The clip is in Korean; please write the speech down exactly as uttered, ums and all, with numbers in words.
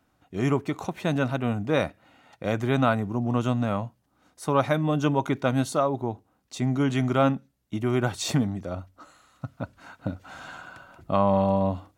여유롭게 커피 한잔 하려는데 애들의 난입으로 무너졌네요. 서로 햄 먼저 먹겠다며 싸우고 징글징글한 일요일 아침입니다. 어,